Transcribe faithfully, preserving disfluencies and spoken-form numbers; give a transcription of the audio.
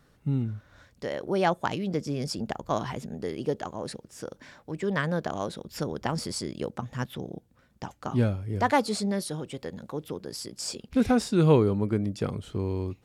嗯，对，为要怀孕的这件事情祷告还是什么的一个祷告手册，我就拿那个祷告手册，我当时是有帮他做祷告， yeah, yeah. 大概就是那时候觉得能够做的事情。那他事后有没有跟你讲说